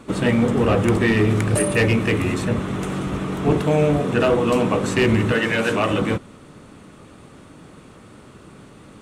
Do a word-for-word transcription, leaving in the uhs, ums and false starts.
ਸਿੰਘ ਉਹ ਰਾਜੋ के चैकिंग ਤੇ गई सी उतों जो बक्से मीटर जिन्हें बाहर लगे